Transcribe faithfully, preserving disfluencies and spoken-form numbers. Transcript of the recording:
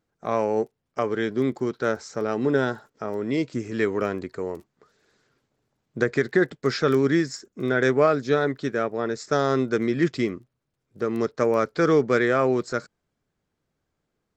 او اوریدونکو ته سلامونه او نیکی هیلې وړاندې کوم. د کرکټ په شلوریز نړیوال جام کې د افغانستان د ملي ټیم د متواترو بریاوو څخه